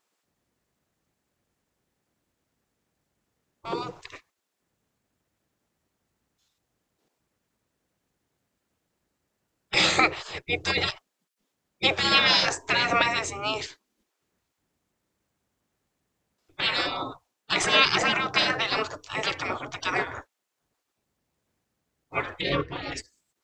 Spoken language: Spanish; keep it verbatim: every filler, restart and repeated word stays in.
Otra. Y tú ya, y tú llevas tres meses sin ir. Pero esa, esa ruta, digamos que es la que mejor te queda. Porque pues